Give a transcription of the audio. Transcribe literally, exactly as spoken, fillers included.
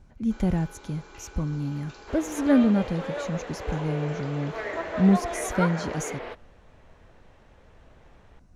literackie wspomnienia. Bez względu na to, jakie książki sprawiają, że mój mózg swędzi, a